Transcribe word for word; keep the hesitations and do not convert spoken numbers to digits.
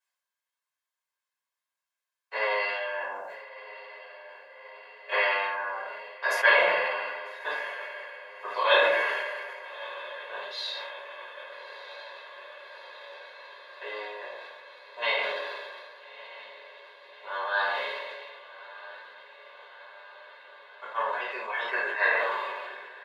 آآ آآ أسباني؟ برتغالي؟ ماشي. آآ اتنين. آه يعني المحيط المحيط الهادي.